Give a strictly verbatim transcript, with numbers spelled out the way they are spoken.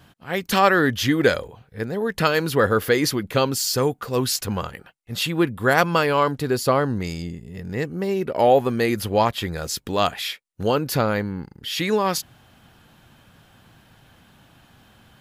I taught her judo, and there were times where her face would come so close to mine, and she would grab my arm to disarm me, and it made all the maids watching us blush. One time, she lost...